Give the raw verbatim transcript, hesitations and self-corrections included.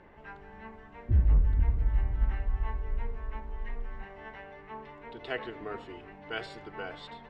Detective Murphy, best of the best.